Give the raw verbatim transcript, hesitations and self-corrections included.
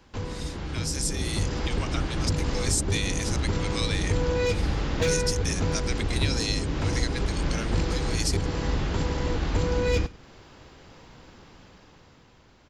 No sé si yo al menos tengo este ese recuerdo de, de, de estar de pequeño, de prácticamente comprar un juego y decir